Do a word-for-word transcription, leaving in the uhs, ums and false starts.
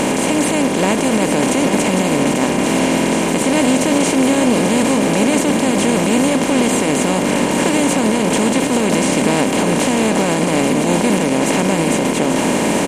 생생 라디오 매거진 장난입니다. 지난 이천이십 년 미국 미네소타주 미니애폴리스에서 흑인 청년 조지 플로이드 씨가 경찰관에 목이 물려 사망했었죠.